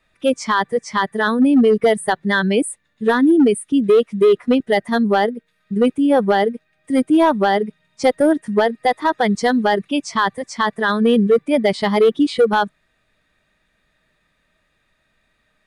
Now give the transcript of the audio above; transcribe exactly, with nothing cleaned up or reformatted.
के छात्र छात्राओं ने मिलकर सपना मिस, रानी मिस की देख देख में प्रथम वर्ग, द्वितीय वर्ग, तृतीय वर्ग, चतुर्थ वर्ग तथा पंचम वर्ग के छात्र छात्राओं ने नृत्य दशहरे की शुभ